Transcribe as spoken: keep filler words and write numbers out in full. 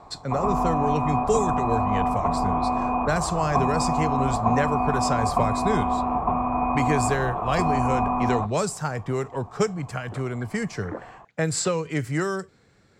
Another third were looking forward to working at Fox News. That's why the rest of cable news never criticized Fox News, because their livelihood either was tied to it or could be tied to it in the future. And so if you're